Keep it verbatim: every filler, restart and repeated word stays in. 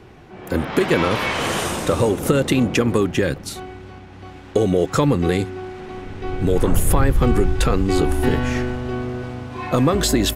and big enough to hold thirteen jumbo jets, or more commonly, more than five hundred tons of fish. Amongst these